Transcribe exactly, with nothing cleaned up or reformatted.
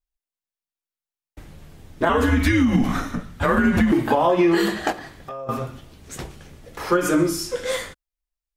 Now we're gonna do, now we're gonna do volume of prisms.